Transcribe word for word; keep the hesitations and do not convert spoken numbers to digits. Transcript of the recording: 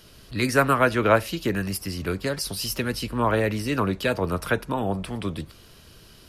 L'examen radiographique et l'anesthésie locale sont systématiquement réalisés dans le cadre d'un traitement en ondes.